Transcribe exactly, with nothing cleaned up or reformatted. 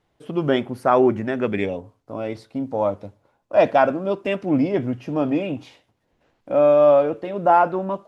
Tudo bem com saúde, né, Gabriel? Então é isso que importa. É, cara, no meu tempo livre, ultimamente, ah, eu tenho dado uma